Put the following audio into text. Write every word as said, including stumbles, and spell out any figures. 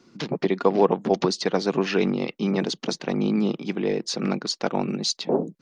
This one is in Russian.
Итогом переговоров в области разоружения и нераспространения является многосторонность.